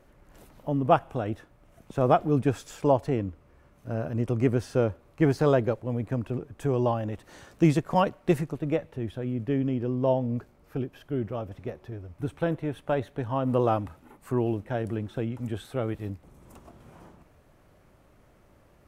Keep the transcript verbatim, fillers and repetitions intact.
on the back plate, so that will just slot in uh, and it'll give us uh, give us a leg up when we come to, to align it. These are quite difficult to get to, so you do need a long Phillips screwdriver to get to them. There's plenty of space behind the lamp for all the cabling, so you can just throw it in.